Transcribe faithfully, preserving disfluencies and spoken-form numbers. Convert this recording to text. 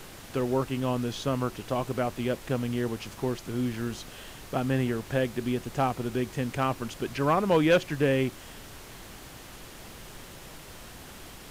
they're working on this summer to talk about the upcoming year, which, of course, the Hoosiers, by many, are pegged to be at the top of the Big Ten Conference. But Geronimo yesterday